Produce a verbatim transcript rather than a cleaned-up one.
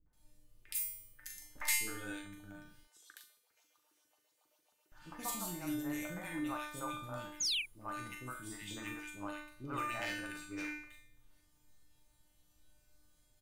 Really? Because something the other day, apparently like self-contained, like in the first position, they just like literally had it as a skill.